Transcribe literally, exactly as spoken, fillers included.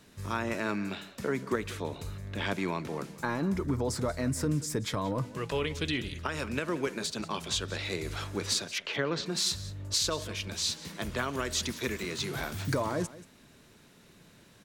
I am very grateful to have you on board. And we've also got Ensign Sid Sharma, reporting for duty. I have never witnessed an officer behave with such carelessness, selfishness, and downright stupidity as you have. Guys,